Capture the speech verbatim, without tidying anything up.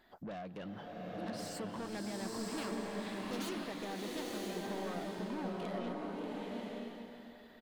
vägen. Så kollade jag när jag kom hem. Jag visste att jag hade sett någonting på, på Google.